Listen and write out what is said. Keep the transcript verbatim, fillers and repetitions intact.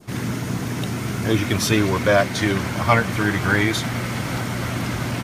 As you can see, we're back to one hundred three degrees.